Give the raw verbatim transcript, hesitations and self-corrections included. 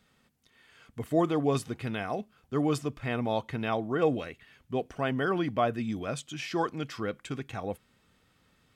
Before there was the canal, there was the Panama Canal Railway, built primarily by the U S to shorten the trip to the California.